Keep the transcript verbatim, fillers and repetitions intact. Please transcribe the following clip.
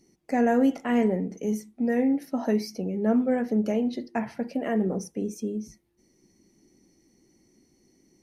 Gallowhead Island is known for hosting a number of endangered African animal species.